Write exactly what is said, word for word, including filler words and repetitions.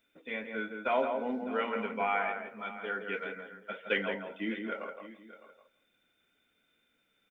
stances, cells won't grow and divide unless they're given a signal to do so.